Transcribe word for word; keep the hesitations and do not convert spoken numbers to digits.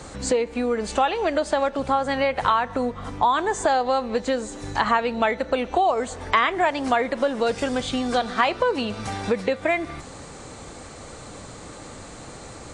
So if you were installing Windows Server two thousand eight R two on a server which is having multiple cores and running multiple virtual machines on Hyper-V with different